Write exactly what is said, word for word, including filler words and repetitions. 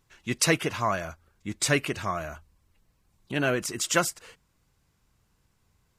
You take it higher. You take it higher. You know, it's it's just...